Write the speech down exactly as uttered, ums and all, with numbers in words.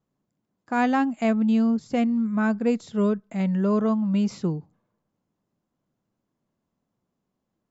Kallang Avenue, Saint Margaret's Road and Lorong Mesu